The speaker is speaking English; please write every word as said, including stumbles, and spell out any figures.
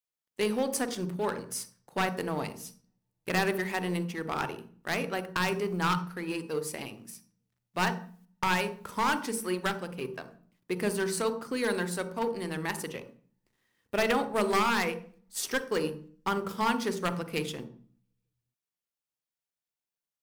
They hold such importance. Quiet the noise. Get out of your head and into your body, right? Like, I did not create those sayings, but I consciously replicate them because they're so clear and they're so potent in their messaging. But I don't rely strictly on conscious replication.